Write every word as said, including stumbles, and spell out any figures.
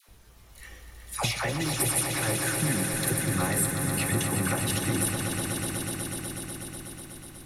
Wahrscheinlich ist Kalkül für die meisten Quellflug gar nicht fähig.